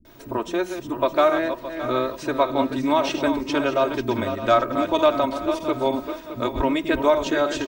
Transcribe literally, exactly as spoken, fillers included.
Proces după care uh, se va continua și pentru celelalte domenii. Dar, încă o dată am spus că vom uh, promite doar ceea ce